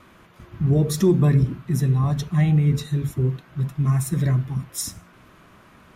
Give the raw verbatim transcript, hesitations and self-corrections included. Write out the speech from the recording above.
Wobstow Bury is a large Iron Age hill fort with massive ramparts.